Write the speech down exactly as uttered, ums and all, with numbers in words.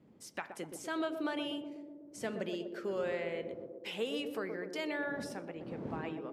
expected sum of money. Somebody could pay for your dinner. Somebody could buy you a